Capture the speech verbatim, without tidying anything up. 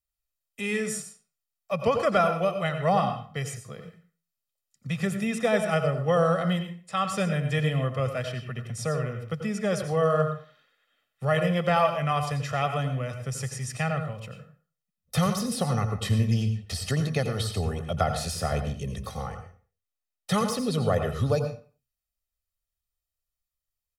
is a book about what went wrong, basically. Because these guys either were, I mean, Thompson and Didion were both actually pretty conservative, but these guys were writing about and often traveling with the sixties counterculture. Thompson saw an opportunity to string together a story about a society in decline. Thompson was a writer who, like